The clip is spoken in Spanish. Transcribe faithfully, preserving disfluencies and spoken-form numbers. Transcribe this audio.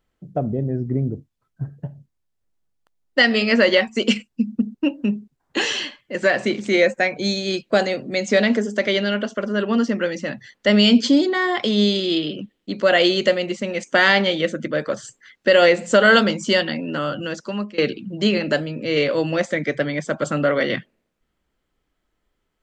También es gringo. También es allá, sí. Eso, sí, sí, están. Y cuando mencionan que se está cayendo en otras partes del mundo, siempre mencionan también China y, y por ahí también dicen España y ese tipo de cosas. Pero es, solo lo mencionan, no, no es como que digan también eh, o muestren que también está pasando algo allá.